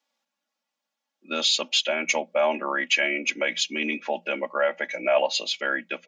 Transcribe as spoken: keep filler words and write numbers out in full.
This substantial boundary change makes meaningful demographic analysis very difficult.